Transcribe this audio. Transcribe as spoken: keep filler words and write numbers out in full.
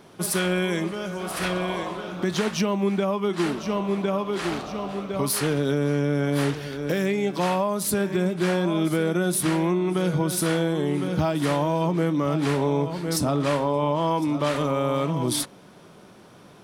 حسین به جا جامونده ها بگو، جامونده ها بگو، جامونده ها. حسین ای قاصد دل برسون به حسین پیام منو، سلام بر حسین.